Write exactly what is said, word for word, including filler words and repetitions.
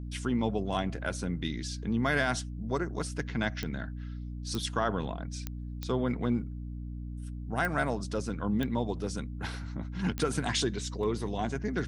free mobile line to S M Bs. And you might ask, what what's the connection there? Subscriber lines. So when when Ryan Reynolds doesn't, or Mint Mobile doesn't doesn't actually disclose their lines, I think there's